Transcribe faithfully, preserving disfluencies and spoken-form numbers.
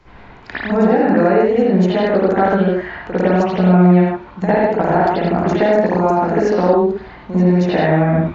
Мы с Дэном говорили, замечать только сразу, потому что она мне дарит подарки, обучает классно, это соул незамечаемый.